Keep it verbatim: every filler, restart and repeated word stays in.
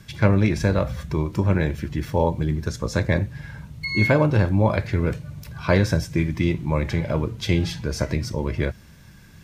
Currently it's set up to two hundred fifty-four millimeters per second. If I want to have more accurate, higher sensitivity monitoring, I would change the settings over here.